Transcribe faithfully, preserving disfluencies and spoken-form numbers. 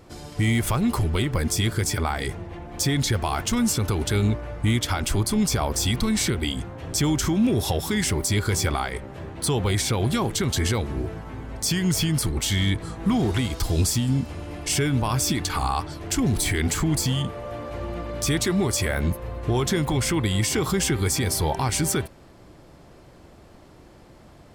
与反恐为本结合起来，坚持把专项斗争与铲除宗教极端势力、揪出幕后黑手结合起来，作为首要政治任务，精心组织，戮力同心，深挖细查，重拳出击。截至目前，我镇共梳理涉黑涉恶线索二十四。